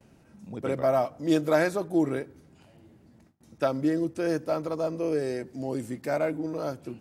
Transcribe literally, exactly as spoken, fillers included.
Muy preparado. preparado. Mientras eso ocurre, también ustedes están tratando de modificar algunas estructuras